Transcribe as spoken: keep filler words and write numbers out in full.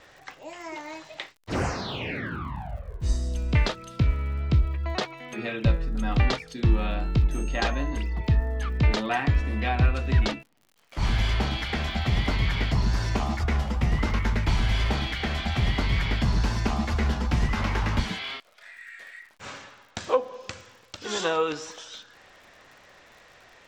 We headed up to the mountains to uh, to a cabin and relaxed and got out of the heat. Oh, in the nose.